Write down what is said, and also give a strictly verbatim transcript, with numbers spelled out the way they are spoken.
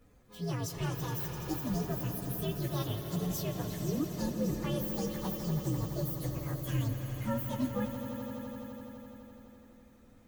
Triage process is enabled us to serve you better and ensure both you and we are as safe as can be at this difficult time. Call seven four